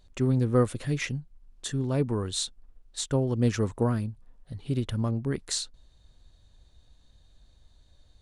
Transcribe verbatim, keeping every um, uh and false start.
During the verification, two labourers stole a measure of grain and hid it among bricks.